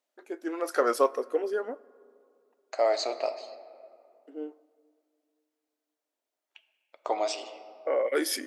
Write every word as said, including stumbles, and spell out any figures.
Que tiene unas cabezotas. ¿Cómo se llama? Cabezotas. Uh-huh. ¿Cómo así? Ay, sí.